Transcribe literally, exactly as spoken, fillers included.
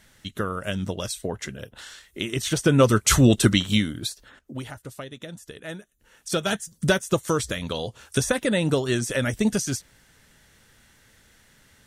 weaker and the less fortunate. It's just another tool to be used. We have to fight against it. And so that's that's the first angle. The second angle is, and I think this is